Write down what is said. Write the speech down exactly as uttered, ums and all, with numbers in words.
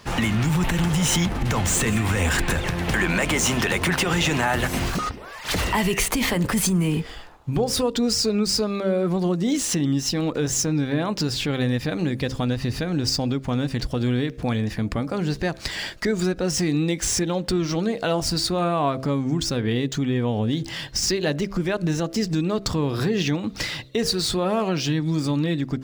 Les nouveaux talents d'ici dans Scène ouverte, le magazine de la culture régionale. Avec Stéphane Cousinet. Bonsoir à tous, nous sommes vendredi, c'est l'émission Scène ouverte sur L N F M, le quatre-vingt-neuf F M, le cent deux point neuf et le w w w point l n f m point com. J'espère que vous avez passé une excellente journée. Alors ce soir, comme vous le savez, tous les vendredis, c'est la découverte des artistes de notre région. Et ce soir, je vais vous emmener du côté